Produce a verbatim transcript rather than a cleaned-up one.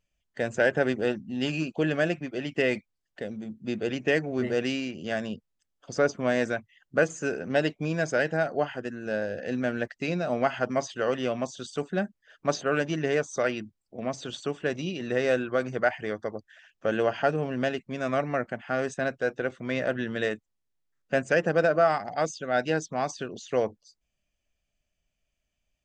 كان ساعتها بيبقى ليه كل ملك بيبقى ليه تاج. كان بي- بيبقى ليه تاج وبيبقى ليه يعني خصائص مميزة. بس ملك مينا ساعتها وحد ال- المملكتين، أو وحد مصر العليا ومصر السفلى. مصر العليا دي اللي هي الصعيد، ومصر السفلى دي اللي هي الوجه بحري يعتبر. فاللي وحدهم الملك مينا نارمر كان حوالي سنة تلاتة آلاف ومية قبل الميلاد. كان ساعتها بدأ بقى عصر بعديها اسمه عصر الأسرات.